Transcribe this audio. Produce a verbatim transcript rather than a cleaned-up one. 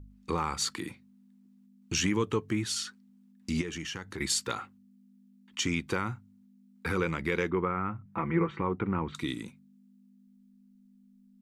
lásky. Životopis Ježiša Krista. Číta Helena Geregová a Miroslav Trnavský.